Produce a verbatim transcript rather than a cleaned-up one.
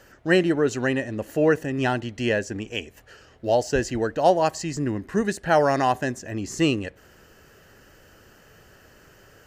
Randy Arozarena in the fourth, and Yandy Diaz in the eighth. Wall says he worked all offseason to improve his power on offense, and he's seeing it.